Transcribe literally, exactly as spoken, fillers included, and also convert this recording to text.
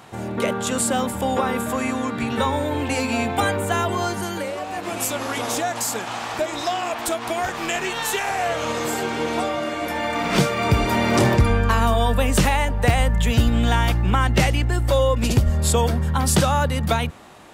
Get yourself a wife or you'll be lonely. Once I was a little. Robinson rejects it. They lob to Barton and he jams. I always had that dream like my daddy before me, so I started right.